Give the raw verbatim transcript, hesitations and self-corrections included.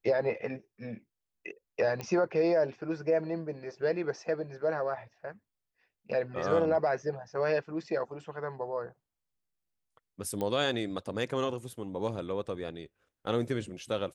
يعني ال... ال- يعني سيبك، هي الفلوس جايه منين بالنسبه لي، بس هي بالنسبه لها واحد، فاهم؟ يعني بالنسبه لي انا اه بعزمها، سواء هي فلوسي او فلوس واخدها من بابايا. بس الموضوع يعني، ما طب ما هي كمان واخده فلوس من باباها، اللي هو طب يعني انا وانت مش بنشتغل،